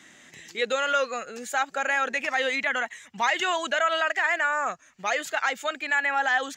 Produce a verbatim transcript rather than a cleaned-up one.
ये दोनों लोग साफ कर रहे हैं और देखिए भाई ईटा डोरा भाई जो उधर वाला लड़का है ना भाई उसका आईफोन किनाने वाला है। उस